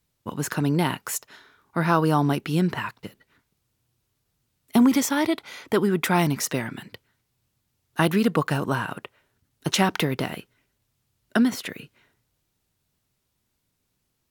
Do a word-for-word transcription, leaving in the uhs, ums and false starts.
what was coming next, or how we all might be impacted. And we decided that we would try an experiment. I'd read a book out loud, a chapter a day, a mystery.